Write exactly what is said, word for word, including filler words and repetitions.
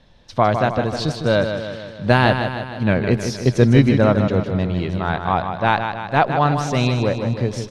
as far as that, but it's just the that you know it's it's a movie that I've enjoyed for many years, and I, I that that one scene where Uncas